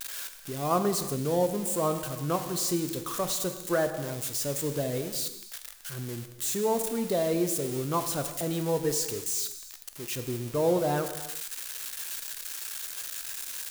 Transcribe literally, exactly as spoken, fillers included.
The armies of the northern front have not received a crust of bread now for several days, and in two or three days they will not have any more biscuits, which are being doled out